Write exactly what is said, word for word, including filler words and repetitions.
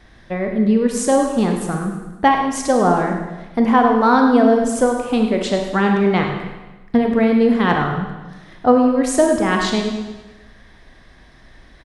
and you were so handsome, that you still are, and had a long yellow silk handkerchief round your neck, and a brand new hat on. Oh, you were so dashing.